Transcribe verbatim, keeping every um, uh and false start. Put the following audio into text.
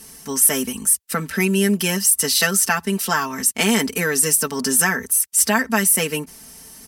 savings. From premium gifts to show-stopping flowers and irresistible desserts, start by saving